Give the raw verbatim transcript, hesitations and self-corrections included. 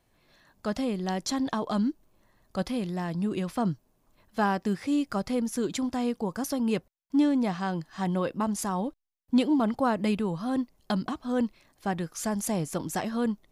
Có thể là chăn áo ấm, có thể là nhu yếu phẩm. Và từ khi có thêm sự chung tay của các doanh nghiệp như nhà hàng Hà Nội ba mươi sáu, những món quà đầy đủ hơn, ấm áp hơn và được san sẻ rộng rãi hơn.